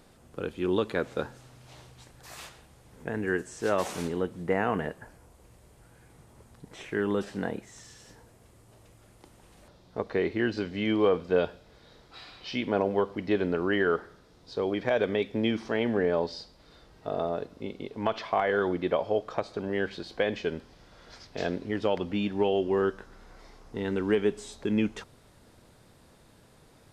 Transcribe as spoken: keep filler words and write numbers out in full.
But if you look at the fender itself and you look down it, it sure looks nice. Okay, here's a view of the sheet metal work we did in the rear. So we've had to make new frame rails uh, much higher. We did a whole custom rear suspension, and here's all the bead roll work and the rivets, the new